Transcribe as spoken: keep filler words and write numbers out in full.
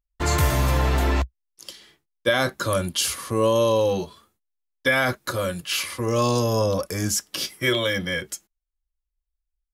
That control, that control is killing it.